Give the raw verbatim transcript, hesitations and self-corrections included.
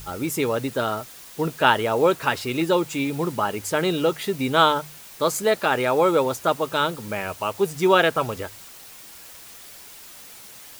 हांवी सेवा दितां, पूण कार्यावळ खाशेली जावची म्हूण बारीकसाणेन लक्ष दिना तसल्या कार्यावळ वेवस्थापकांक मेळपाकूच जिवार येता म्हज्या.